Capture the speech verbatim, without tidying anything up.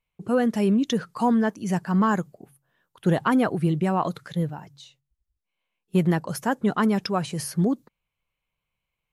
pełen tajemniczych komnat i zakamarków, które Ania uwielbiała odkrywać. Jednak ostatnio Ania czuła się smutna